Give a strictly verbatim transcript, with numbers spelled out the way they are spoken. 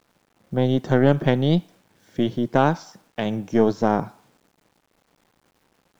Mediterranean Penne Fajitas and Gyoza